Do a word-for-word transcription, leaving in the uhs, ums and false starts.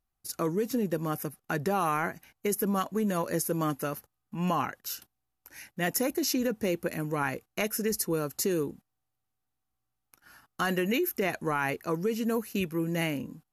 Originally, the month of Adar is the month we know as the month of March. Now take a sheet of paper and write Exodus twelve two. Underneath that, write original Hebrew name.